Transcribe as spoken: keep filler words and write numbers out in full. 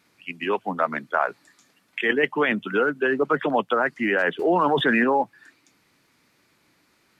Quindío fundamental. ¿Qué le cuento? Yo le digo pues como tres actividades. Uno, hemos tenido